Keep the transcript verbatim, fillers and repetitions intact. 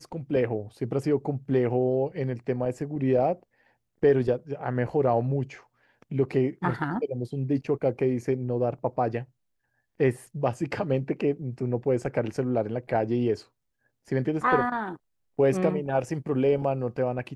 complejo, siempre ha sido complejo en el tema de seguridad, pero ya, ya ha mejorado mucho. Lo que nosotros Ajá. tenemos un dicho acá que dice no dar papaya, es básicamente que tú no puedes sacar el celular en la calle y eso. ¿Sí me entiendes? Pero Ah, puedes mm, caminar sin problema, no te van a quitar